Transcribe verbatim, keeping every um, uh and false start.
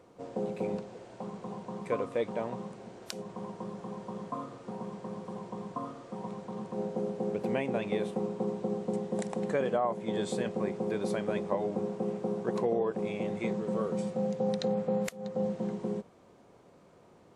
You can cut effect on. But the main thing is, to cut it off, you just simply do the same thing, hold, record, and hit reverse.